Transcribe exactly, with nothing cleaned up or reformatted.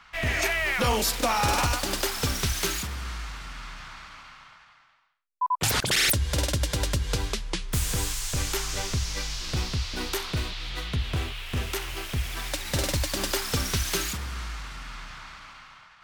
Don't stop.